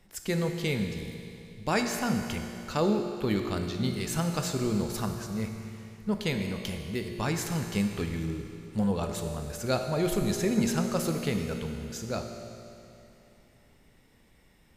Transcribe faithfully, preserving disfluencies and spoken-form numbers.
付けの権利、売産権、買うという漢字に参加するの産ですねの権利の権で売産権というものがあるそうなんですが、まあ、要するに競りに参加する権利だと思うんですが、